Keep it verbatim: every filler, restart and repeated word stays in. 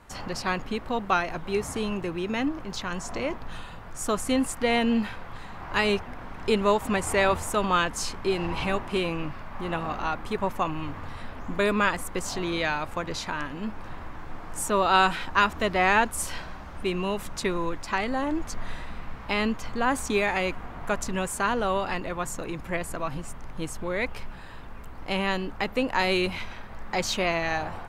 the Shan people by abusing the women in Shan state. So since then, I involved myself so much in helping, you know, uh, people from Burma, especially uh, for the Shan. So uh, after that, we moved to Thailand, and last year I got to know Salo, and I was so impressed about his his work. And I think I I share